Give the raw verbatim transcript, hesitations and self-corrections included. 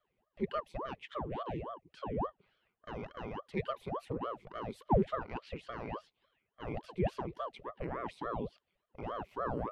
Pick up some extra weight. Take up some sort of uh, spiritual exercise. Uh, to do something to prepare ourselves uh, for